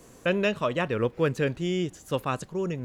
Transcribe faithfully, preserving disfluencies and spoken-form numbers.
นั้นขออนุญาตเดี๋ยวรบกวนเชิญที่โซฟาสักครู่หนึ่ง